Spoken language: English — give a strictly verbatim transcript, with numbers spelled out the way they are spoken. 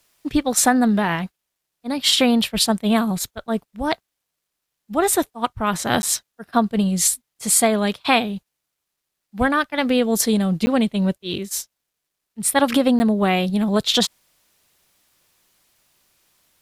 people send them back in exchange for something else. But like, what, what is the thought process for companies to say like, hey, we're not going to be able to, you know, do anything with these. Instead of giving them away, you know, let's just